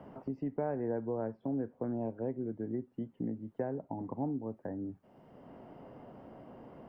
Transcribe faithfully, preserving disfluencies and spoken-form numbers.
Il participa à l'élaboration des premières règles de l'éthique médicale en Grande-Bretagne.